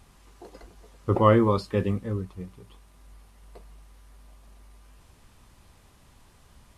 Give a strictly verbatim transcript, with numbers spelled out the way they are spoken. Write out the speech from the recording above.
The boy was getting irritated.